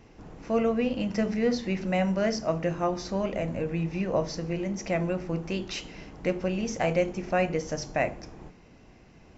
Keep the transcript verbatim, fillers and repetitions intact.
following interviews with members of the household and a review of surveillance camera footage the police identified the suspect